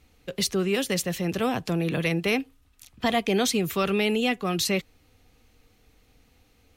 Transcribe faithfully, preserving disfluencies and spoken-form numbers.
estudios de este centro, a Toni Lorente, para que nos informen y aconsejen